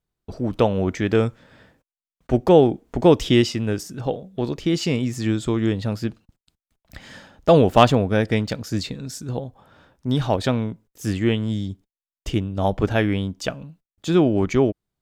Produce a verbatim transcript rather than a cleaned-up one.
互动，我觉得不够不够贴心的时候，我说贴心的意思就是说，有点像是当我发现我在跟你讲事情的时候，你好像只愿意听，然后不太愿意讲。就是我觉得我